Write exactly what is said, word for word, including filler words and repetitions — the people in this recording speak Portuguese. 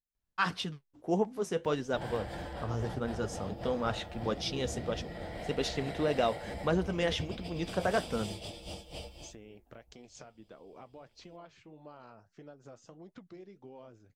parte do corpo você pode usar para fazer a finalização. Então acho que botinha sempre acho, sempre achei muito legal. Mas eu também acho muito bonito o katagatame. Sim, para quem sabe, a botinha eu acho uma finalização muito perigosa,